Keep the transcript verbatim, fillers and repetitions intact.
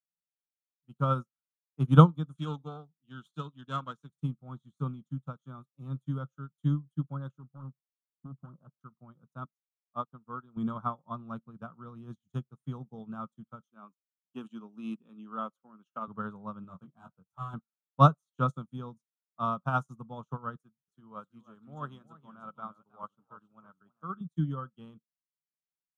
because if you don't get the field goal, you're still you're down by sixteen points. You still need two touchdowns and two extra two two point extra point two point extra point attempts uh, converted. We know how unlikely that really is. You take the field goal now, two touchdowns gives you the lead, and you were outscoring the Chicago Bears eleven nothing at the time. But Justin Fields uh, passes the ball short right to, to uh, D J Moore. He ends up going out of bounds at the Washington thirty-one after a thirty-two yard gain.